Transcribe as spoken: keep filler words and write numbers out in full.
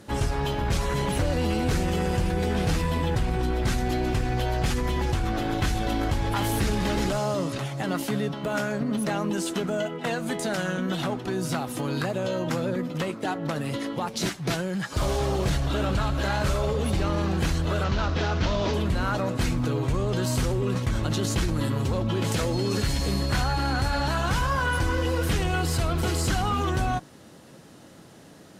And I feel it burn down this river every turn. Hope is our four-letter word. Make that money, watch it burn. Old, but I'm not that old. Young, but I'm not that bold. And I don't think the world is sold. I'm just doing what we're told. And I